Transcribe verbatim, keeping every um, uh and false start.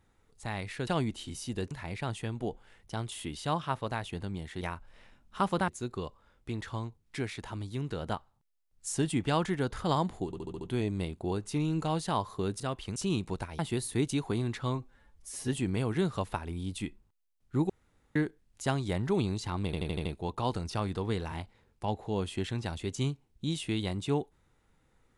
在社教育体系的台上宣布将取消哈佛大学的免试压哈佛大资格，并称这是他们应得的。此举标志着特朗普对美国精英高校和教评进一步打压。大学随即回应称，此举没有任何法律依据，如果将严重影响美美国高等教育的未来，包括学生奖学金、医学研究。